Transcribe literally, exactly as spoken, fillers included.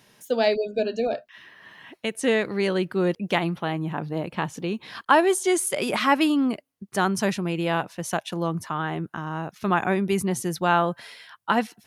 It's the way we've got to do it. It's a really good game plan you have there, Cassidy. I was just having done social media for such a long time, uh, for my own business as well. I've